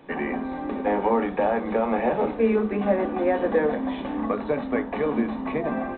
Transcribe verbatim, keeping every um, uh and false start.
They have already died and gone to heaven. You'll be headed in the other direction. But since they killed his kin...